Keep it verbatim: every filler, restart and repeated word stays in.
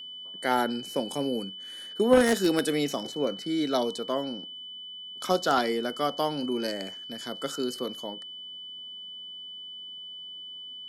การส่งข้อมูลคือว่าง่ายคือมันจะมีสองส่วนที่เราจะต้องเข้าใจแล้วก็ต้องดูแลนะครับก็คือส่วนของ